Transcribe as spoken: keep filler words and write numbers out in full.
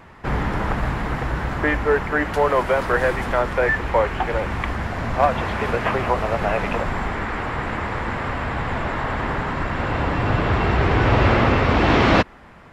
Speedbird three four November, heavy contact departure. Good night. Archer, Speedbird three four November, heavy contact.